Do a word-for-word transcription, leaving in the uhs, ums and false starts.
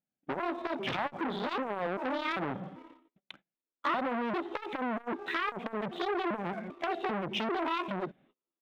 Você chose Jesse, man. I believe the second most powerful in the kingdom, first in the kingdom after